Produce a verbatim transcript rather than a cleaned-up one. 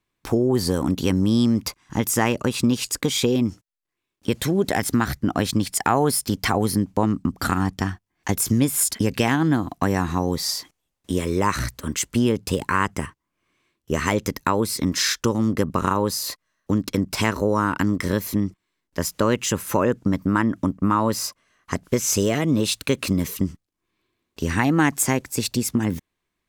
Pose und ihr mimt, als sei euch nichts geschehen. Ihr tut, als machten euch nichts aus, die tausend Bombenkrater, als misst ihr gerne euer Haus. Ihr lacht und spielt Theater. Ihr haltet aus in Sturmgebraus und in Terrorangriffen. Das deutsche Volk mit Mann und Maus hat bisher nicht gekniffen. Die Heimat zeigt sich diesmal